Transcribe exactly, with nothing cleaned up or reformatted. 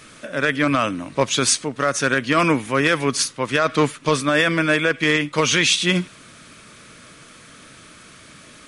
regionalną. Poprzez współpracę regionów, województw, powiatów poznajemy najlepiej korzyści